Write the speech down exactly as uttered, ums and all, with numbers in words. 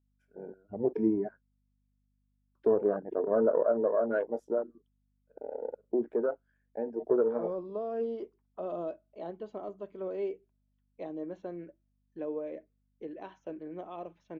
آه، هموت ليه يعني؟ اختار يعني، لو انا لو انا لو انا مثلا آه، قول كده عندي القدره ان انا. والله اه يعني انت مثلا قصدك اللي هو ايه؟ يعني مثلا لو الأحسن إن أنا أعرف مثلا